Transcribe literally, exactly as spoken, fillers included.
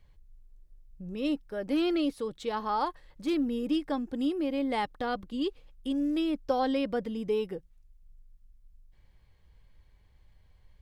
में कदें नेईं सोचेआ हा जे मेरी कंपनी मेरे लैपटाप गी इन्ने तौले बदली देग!